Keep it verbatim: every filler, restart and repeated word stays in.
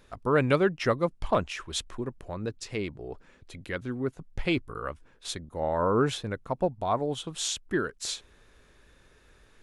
Another jug of punch was put upon the table, together with a paper of cigars and a couple bottles of spirits.